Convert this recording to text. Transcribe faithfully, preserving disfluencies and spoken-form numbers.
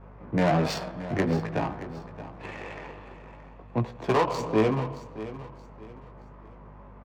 mehr als genug da. Und trotzdem